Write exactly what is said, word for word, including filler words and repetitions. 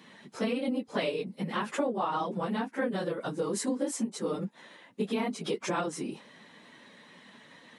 Played and he played, and after a while, one after another of those who listened to him began to get drowsy.